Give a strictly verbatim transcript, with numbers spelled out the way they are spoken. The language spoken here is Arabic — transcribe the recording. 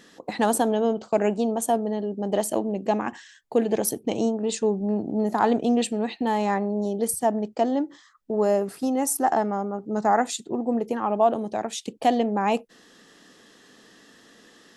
احنا مثلا لما متخرجين مثلا من المدرسة ومن الجامعة، كل دراستنا انجليش وبنتعلم انجليش من واحنا يعني لسه بنتكلم. وفي ناس لا ما, ما, ما تعرفش تقول جملتين على بعض، او ما تعرفش تتكلم معاك.